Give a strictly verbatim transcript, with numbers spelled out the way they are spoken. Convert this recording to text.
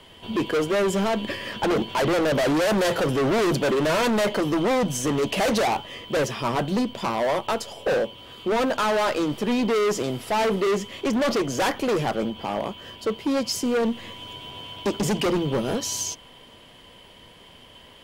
Because there's hard, I mean, I don't know about your neck of the woods, but in our neck of the woods in Ikeja, there's hardly power at all. One hour in three days, in five days, is not exactly having power. So P H C N, is it getting worse?